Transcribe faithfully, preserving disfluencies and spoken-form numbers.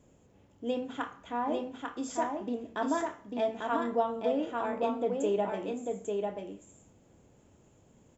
Lim Hak Tai, Lim Hak Ishak bin Ahmad, and Han Guangwei are in the database.